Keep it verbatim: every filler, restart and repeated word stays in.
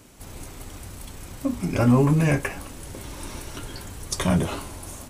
I got an old neck. It's kind of